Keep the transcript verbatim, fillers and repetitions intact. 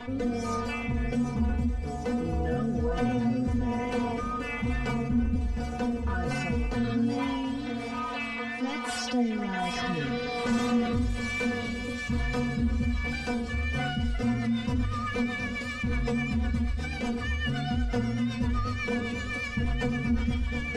Stay right here.